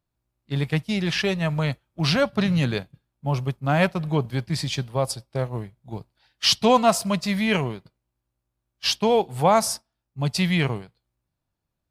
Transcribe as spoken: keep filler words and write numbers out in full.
Или какие решения мы уже приняли, может быть, на этот год, две тысячи двадцать второй год. Что нас мотивирует? Что вас мотивирует?